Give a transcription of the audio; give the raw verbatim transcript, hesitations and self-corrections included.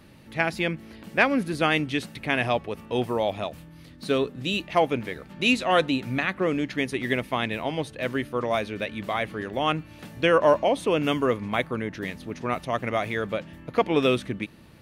Potassium, that one's designed just to kind of help with overall health. So the health and vigor. These are the macronutrients that you're going to find in almost every fertilizer that you buy for your lawn. There are also a number of micronutrients, which we're not talking about here, but a couple of those could be